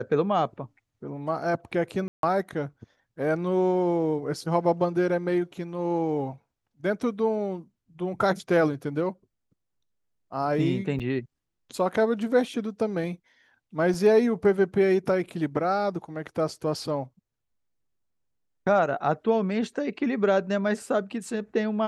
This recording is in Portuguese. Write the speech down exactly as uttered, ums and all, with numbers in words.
É pelo mapa. Pelo ma... É porque aqui no Laika, é no... esse rouba-bandeira é meio que no... dentro de um, de um castelo, entendeu? Sim, Aí, entendi. só acaba divertido também. Mas e aí, o P V P aí tá equilibrado? Como é que tá a situação? Cara, atualmente tá equilibrado, né? Mas sabe que sempre tem uma,